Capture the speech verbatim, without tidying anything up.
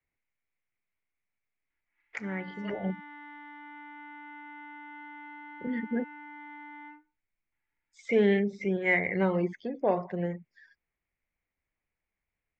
Ai, que bom. Sim, sim, é. Não, isso que importa, né?